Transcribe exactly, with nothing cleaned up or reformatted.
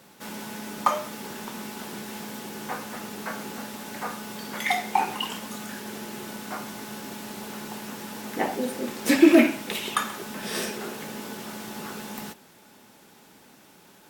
That was the